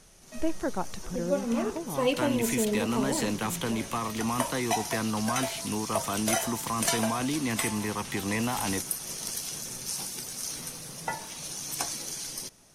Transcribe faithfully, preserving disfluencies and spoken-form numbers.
They forgot to put her in the catalog. Kan ny fividianana izay ndrafitra ny parlemanta Europeanina Maly no ravan'ny filoha Frantsay Maly ny antemin'ny rapirenena any